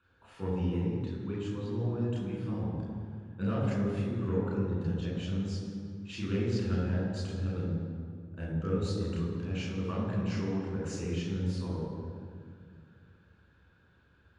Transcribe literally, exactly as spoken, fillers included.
forty-eight, which was nowhere to be found, and after a few broken interjections, she raised her hands to heaven, and burst into a passion of uncontrolled vexation and sorrow.